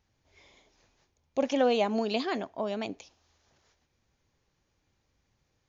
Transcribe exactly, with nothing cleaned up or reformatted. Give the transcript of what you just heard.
porque lo veía muy lejano, obviamente.